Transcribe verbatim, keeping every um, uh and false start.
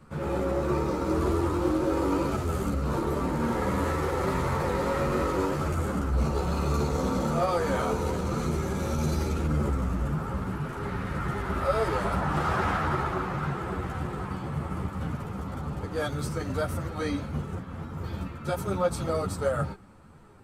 Again, this thing definitely, definitely lets you know it's there.